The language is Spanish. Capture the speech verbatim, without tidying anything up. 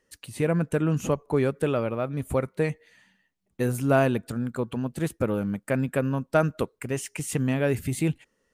Quisiera meterle un swap coyote, la verdad mi fuerte es la electrónica automotriz, pero de mecánica no tanto. ¿Crees que se me haga difícil?